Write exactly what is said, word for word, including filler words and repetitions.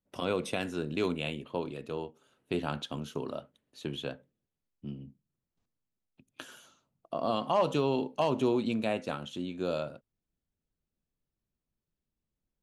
朋友圈子六年以后也都非常成熟了，是不是？嗯。呃，澳洲澳洲应该讲是一个